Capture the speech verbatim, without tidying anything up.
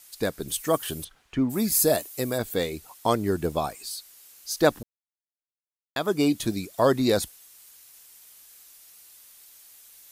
step-by-step instructions to reset M F A on your device. Step one. Navigate to the R D S